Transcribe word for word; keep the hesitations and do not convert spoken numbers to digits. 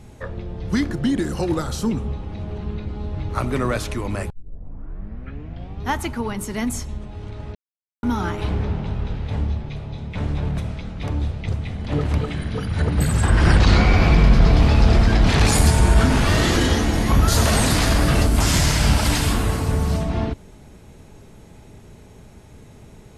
We could be there a whole lot sooner. I'm gonna rescue a Meg. That's a coincidence. Am I?